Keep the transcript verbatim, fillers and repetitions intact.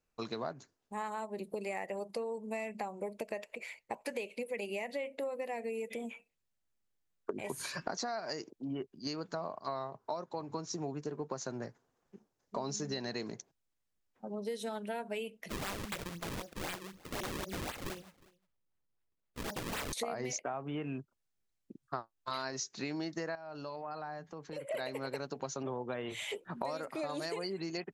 Call के बाद। हाँ हाँ बिल्कुल यार, वो तो मैं डाउनलोड तो करके अब तो देखनी पड़ेगी यार, रेड टू अगर आ गई है तो। बिल्कुल। ऐस अच्छा, ये ये बताओ, आ, और कौन कौन सी मूवी तेरे को पसंद है, कौन से हम्म, जेनरे में? अब मुझे जॉनरा वही क्राइम पसंद है, क्राइम थ्रिलर, और हिस्ट्री में। भाई साहब ये, हाँ हाँ, स्ट्रीम ही तेरा लॉ वाला है तो फिर क्राइम वगैरह तो पसंद होगा ही। और हाँ, बिल्कुल। मैं वही रिलेट